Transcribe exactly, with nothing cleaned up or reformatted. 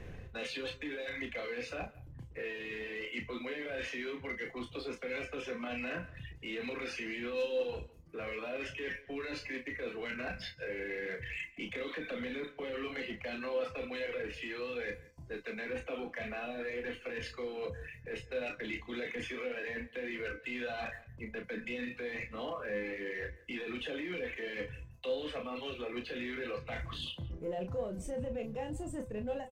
nació esta idea en mi cabeza. Eh, y pues muy agradecido porque justo se estrena esta semana y hemos recibido, la verdad es que puras críticas buenas, eh, y creo que también el pueblo mexicano va a estar muy agradecido de, de tener esta bocanada de aire fresco, esta película que es irreverente, divertida, independiente, ¿no? Eh, y de lucha libre, que todos amamos la lucha libre y los tacos. El Halcón, Sed de Venganza, se estrenó la